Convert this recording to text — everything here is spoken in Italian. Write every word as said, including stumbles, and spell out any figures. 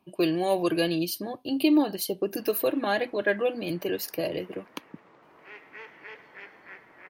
quel nuovo organismo, in che modo si è potuto formare gradualmente lo scheletro.